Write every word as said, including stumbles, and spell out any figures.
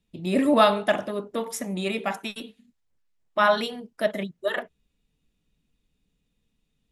Di ruang tertutup sendiri pasti paling ke trigger